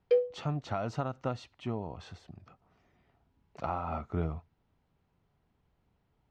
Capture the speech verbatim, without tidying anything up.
참 잘 살았다 싶죠 하셨습니다. 아, 그래요.